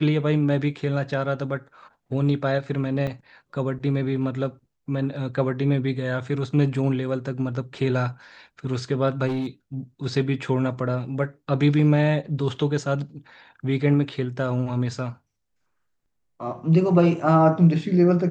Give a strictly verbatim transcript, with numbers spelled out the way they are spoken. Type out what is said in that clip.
लिए भाई मैं भी खेलना चाह रहा था, बट हो नहीं पाया। फिर मैंने कबड्डी में भी मतलब मैं अ, कबड्डी में भी गया, फिर उसमें जोन लेवल तक मतलब खेला। फिर उसके बाद भाई उसे भी छोड़ना पड़ा, बट अभी भी मैं दोस्तों के साथ वीकेंड में खेलता हूँ हमेशा। आ, देखो भाई, आ, तुम डिस्ट्रिक्ट लेवल तक